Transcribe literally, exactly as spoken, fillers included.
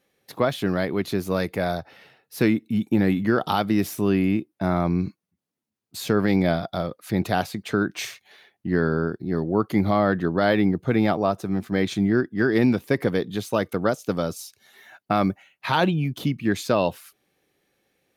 question, right? Which is like, uh, so, you, you know, you're obviously um, serving a, a fantastic church. You're, you're working hard, you're writing, you're putting out lots of information. You're, you're in the thick of it, just like the rest of us. Um, how do you keep yourself